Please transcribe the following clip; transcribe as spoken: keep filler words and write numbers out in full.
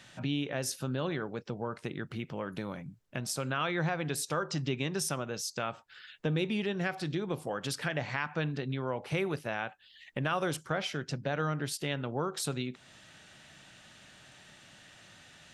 be as familiar with the work that your people are doing. And so now you're having to start to dig into some of this stuff that maybe you didn't have to do before. It just kind of happened and you were okay with that. And now there's pressure to better understand the work so that you